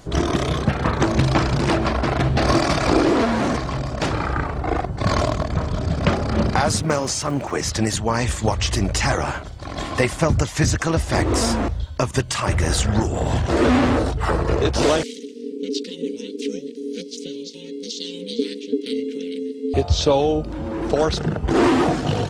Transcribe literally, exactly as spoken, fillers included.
As Mel Sundquist and his wife watched in terror, they felt the physical effects of the tiger's roar. It's like... It's kind of accurate. It feels like the sound is actually penetrating. It's so forceful.